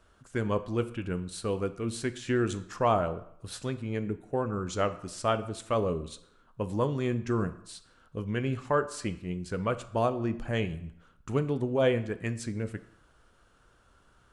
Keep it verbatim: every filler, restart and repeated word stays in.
them uplifted him so that those six years of trial, of slinking into corners out of the sight of his fellows, of lonely endurance, of many heart-sinkings and much bodily pain, dwindled away into insignificance.